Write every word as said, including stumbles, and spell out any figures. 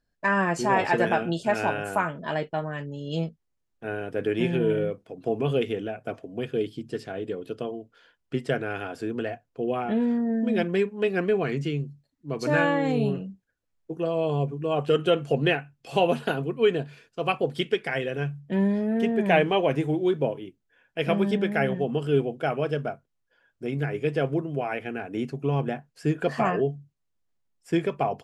อ่าใช่นึกออกอาจจะแบบใช่ไหมฮะมีแค่อ่าสองฝั่งอะไรประมาณนี้อ่าแต่เดี๋ยวอืนี้คือมผมผมก็เคยเห็นแหละแต่ผมไม่เคยคิดจะใช้เดี๋ยวจะต้องพิจารณาหาซื้อมาแล้วเพราะว่าอืไม่งั้นไม่มไม่งั้นไม่ไหวจริงๆแบบมาใช่นั่งทุกรอบทุกรอบจนจนผมเนี่ยพอมาถามคุณอุ้ยเนี่ยสักพักผมคิดไปไกลแล้วนะอืคิดไปไกลมากมกว่าที่คุณอุ้ยบอกอีกไอ้อืคำว่าคิดไปไกลของผมก็มคือผมกะว่าจะแบบไหนๆก็จะวุ่นวายขนาดนี้ทุกรอบแล้วซื้อกระเป๋าค่ะซื้อกระเป๋า